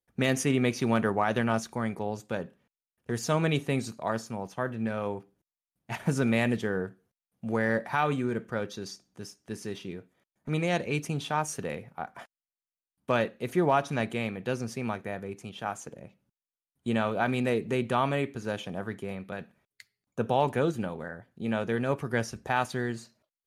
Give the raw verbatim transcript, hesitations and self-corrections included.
Man City makes you wonder why they're not scoring goals, but there's so many things with Arsenal. It's hard to know as a manager where how you would approach this this this issue. I mean, they had eighteen shots today, I, but if you're watching that game, it doesn't seem like they have eighteen shots today. You know, I mean, they they dominate possession every game, but the ball goes nowhere. You know, there are no progressive passers.